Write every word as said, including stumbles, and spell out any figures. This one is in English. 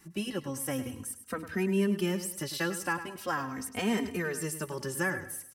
Beatable savings, from premium gifts to show-stopping flowers and irresistible desserts.